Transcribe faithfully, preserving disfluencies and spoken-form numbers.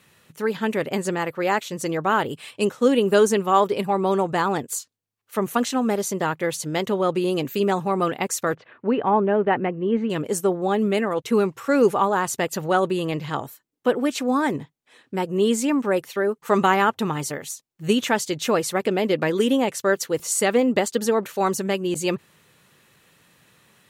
three hundred enzymatic reactions in your body, including those involved in hormonal balance. From functional medicine doctors to mental well-being and female hormone experts, we all know that magnesium is the one mineral to improve all aspects of well-being and health. But which one? Magnesium Breakthrough from Bioptimizers, the trusted choice recommended by leading experts with seven best-absorbed forms of magnesium